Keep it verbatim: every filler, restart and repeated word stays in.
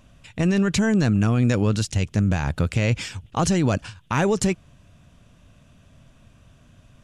and then return them, knowing that we'll just take them back, okay? I'll tell you what, I will take